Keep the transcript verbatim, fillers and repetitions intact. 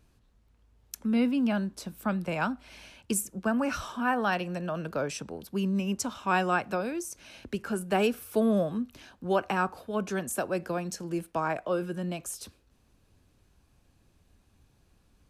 Moving on to from there is when we're highlighting the non-negotiables, we need to highlight those because they form what our quadrants that we're going to live by over the next